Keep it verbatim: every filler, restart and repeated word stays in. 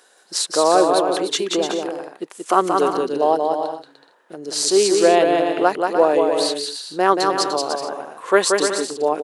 The sky was pitchy black, it thundered and lightened, and the sea ran in black waves, mountains high, crested with white